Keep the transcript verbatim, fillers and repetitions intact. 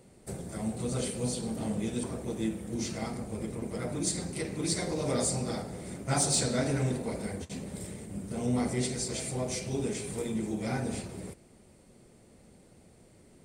Então, todas as forças vão estar unidas para poder buscar, para poder procurar. Por isso que, por isso que a colaboração da, da sociedade é muito importante. Então, uma vez que essas fotos todas forem divulgadas,